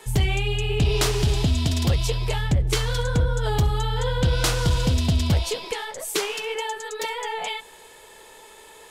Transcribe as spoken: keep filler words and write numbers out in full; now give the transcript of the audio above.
Say what you gotta do, what you gotta say doesn't matter.